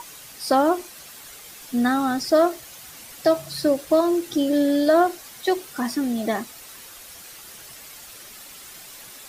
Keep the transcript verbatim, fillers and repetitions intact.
So, 나와서 떡수건 길러 쭉 갔습니다.